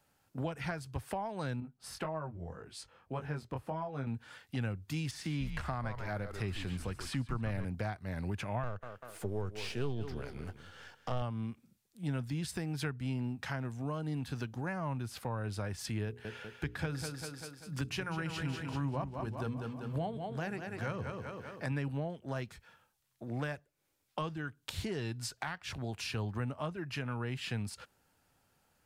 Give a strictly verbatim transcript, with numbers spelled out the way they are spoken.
what has befallen Star Wars, what has befallen, you know, D C comic, comic adaptations, adaptations like, like Superman, Superman and Batman, which are for children. Um, you know, these things are being kind of run into the ground as far as I see it, because, because the generation who grew up with them, them, them won't, won't let, let it go. go. And they won't, like, let other kids, actual children, other generations